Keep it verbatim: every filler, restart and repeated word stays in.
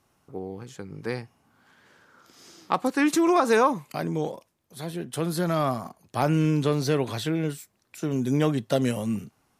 라고 해주셨는데 아파트 일 층으로 가세요. 아니 뭐 사실 전세나 반전세로 가실 수 있는 능력이 있다면